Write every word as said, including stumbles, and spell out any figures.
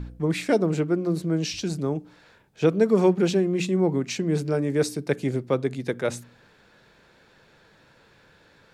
Był świadom, że będąc mężczyzną, żadnego wyobrażenia mieć nie mogł, czym jest dla niewiasty taki wypadek i taka